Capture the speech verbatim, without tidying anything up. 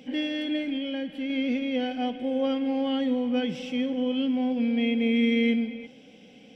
التي هي أقوم ويبشر المؤمنين